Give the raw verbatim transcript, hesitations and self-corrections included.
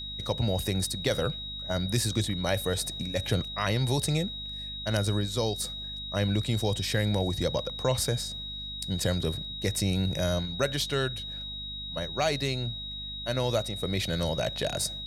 a couple more things together. Um, this is going to be my first election I am voting in. And as a result, I'm looking forward to sharing more with you about the process in terms of getting um, registered, my riding, and all that information and all that jazz.